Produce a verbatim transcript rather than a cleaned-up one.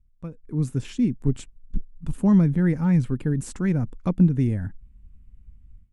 But it was the sheep which, b- before my very eyes, were carried straight up, up into the air.